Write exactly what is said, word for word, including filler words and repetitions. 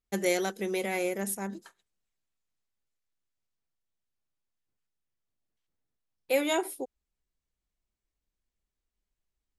dela, a primeira era, sabe? Eu já fui.